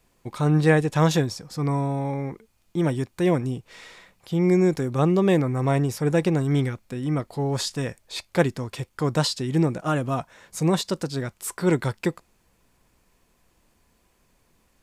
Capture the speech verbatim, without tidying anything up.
を感じられて楽しいんですよ。その今言ったようにキングヌーというバンド名の名前にそれだけの意味があって、今こうしてしっかりと結果を出しているのであれば、その人たちが作る楽曲